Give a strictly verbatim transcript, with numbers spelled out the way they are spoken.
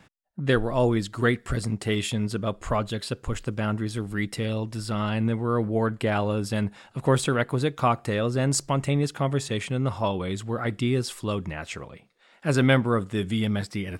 There were always great presentations about projects that pushed the boundaries of retail design. There were award galas and, of course, the requisite cocktails and spontaneous conversation in the hallways where ideas flowed naturally. As a member of the V M S D editorial